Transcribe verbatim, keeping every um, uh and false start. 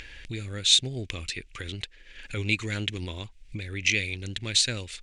We are a small party at present, only Grandmamma, Mary Jane, and myself.